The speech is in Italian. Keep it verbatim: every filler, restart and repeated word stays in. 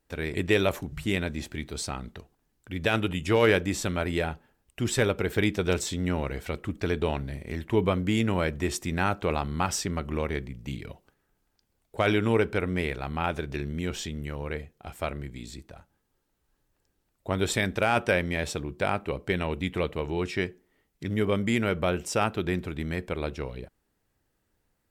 tre Ed ella fu piena di Spirito Santo. Gridando di gioia disse a Maria: Tu sei la preferita dal Signore fra tutte le donne, e il tuo bambino è destinato alla massima gloria di Dio. Quale onore per me, la madre del mio Signore, a farmi visita. Quando sei entrata e mi hai salutato, appena ho udito la tua voce, il mio bambino è balzato dentro di me per la gioia.